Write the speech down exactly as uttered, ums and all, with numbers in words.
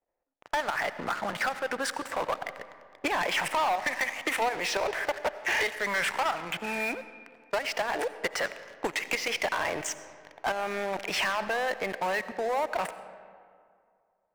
Einwahlheiten machen und ich hoffe, du bist gut vorbereitet. Ja, ich hoffe auch. Ich freue mich schon. Ich bin gespannt. Mhm. Soll ich starten? Bitte. Gut, Geschichte eins. Ähm, ich habe in Oldenburg auf